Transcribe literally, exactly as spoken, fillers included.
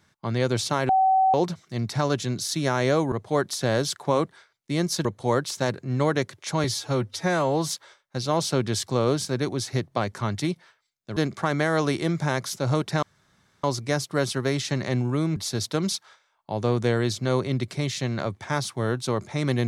On the other side of the world, Intelligence C I O report says, quote, the incident reports that Nordic Choice Hotels has also disclosed that it was hit by Conti. The incident primarily impacts the hotel's guest reservation and room systems, although there is no indication of passwords or payment information.